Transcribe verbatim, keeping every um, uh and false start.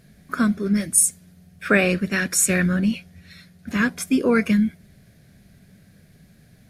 Compliments pray without ceremony, without the organ.